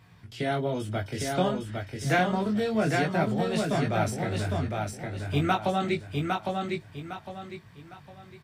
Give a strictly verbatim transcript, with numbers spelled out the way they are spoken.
ترکیه و ازبکستان در مورد وضعیت افغانستان بحث کردند. این مقام این مقام این مقام